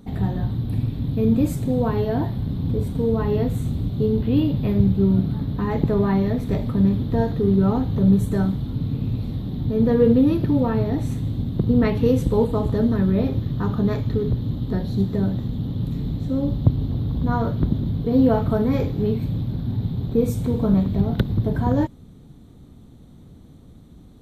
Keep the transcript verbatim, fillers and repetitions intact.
color. And these two wires, these two wires in green and blue are the wires that connected to your thermistor. And the remaining two wires, in my case both of them are red, are connected to the heater. So now when you are connected with these two connectors, the color